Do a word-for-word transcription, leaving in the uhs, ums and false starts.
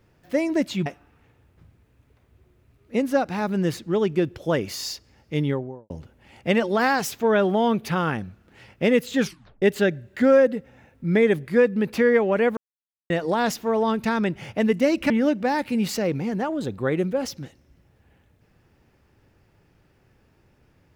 thing that you ends up having this really good place in your world. And it lasts for a long time. And it's just, it's a good, made of good material, whatever. And it lasts for a long time. And, and the day comes, you look back and you say, man, that was a great investment.